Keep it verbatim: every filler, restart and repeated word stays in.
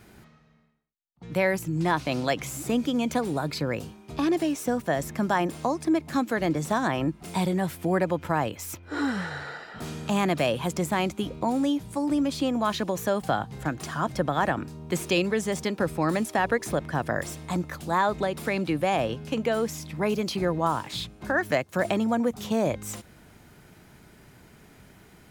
There's nothing like sinking into luxury. Anabay sofas combine ultimate comfort and design at an affordable price. Anabay has designed the only fully machine washable sofa from top to bottom. The stain-resistant performance fabric slipcovers and cloud-like frame duvet can go straight into your wash. Perfect for anyone with kids.